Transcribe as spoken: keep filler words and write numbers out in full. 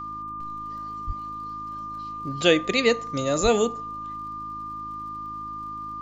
джой привет меня зовут